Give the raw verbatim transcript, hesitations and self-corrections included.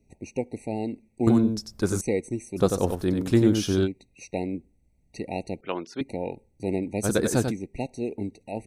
Stock gefahren und, und das ist ja jetzt nicht so, dass, dass auf dem Klingelschild stand Theater Blauen Zwickau, sondern weißt du, da ist halt diese Platte und auf